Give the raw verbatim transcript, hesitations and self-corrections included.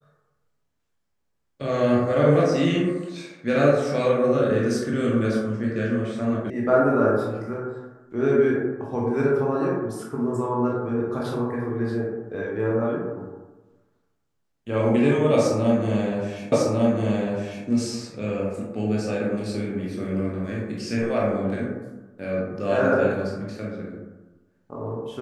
Aa, merhaba Murat, iyiyim. Biraz şu aralarda evde sıkılıyorum. Biraz konuşmaya ihtiyacım var. Sen ne yapıyorsun? İyi, bende de aynı şekilde. Böyle bir hobilerin falan yok mu? Sıkıldığın zamanlar böyle kaçamak yapabileceğin e, bir yerler yok mu? Ya hobilerim var aslında. Ben, e, aslında ben, e, fitness, e, futbol vesaire bunları severim. Bilgisayar oyunları oynamayı. Peki senin var mı hobilerin? Ya daha detaylı Ee, bahsetmek ister misin? tamam.